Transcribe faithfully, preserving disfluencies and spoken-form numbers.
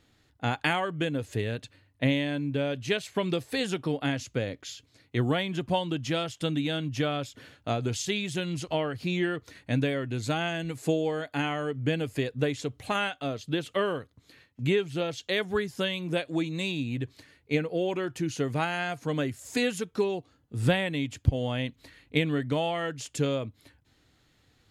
uh, our benefit, and uh, just from the physical aspects. It rains upon the just and the unjust. Uh, the seasons are here, and they are designed for our benefit. They supply us. This earth gives us everything that we need in order to survive from a physical vantage point in regards to